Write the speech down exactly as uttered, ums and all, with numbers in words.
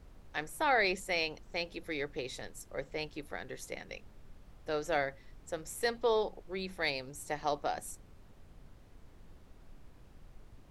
I'm sorry saying thank you for your patience or thank you for understanding. Those are some simple reframes to help us.